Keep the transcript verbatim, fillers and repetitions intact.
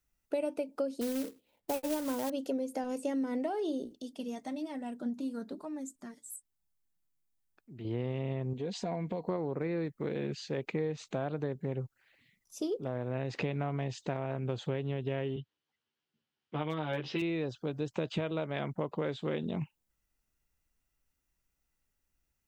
pero te cogí la llamada, vi que me estabas llamando y, y quería también hablar contigo. ¿Tú cómo estás? Bien, yo estaba un poco aburrido y pues sé que es tarde, pero ¿Sí? la verdad es que no me estaba dando sueño ya y vamos a ver si después de esta charla me da un poco de sueño.